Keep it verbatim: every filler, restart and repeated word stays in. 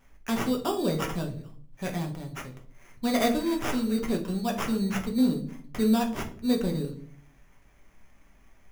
"I shall always tell you," her aunt answered. "Whenever you see me taking what seems to me too much liberty."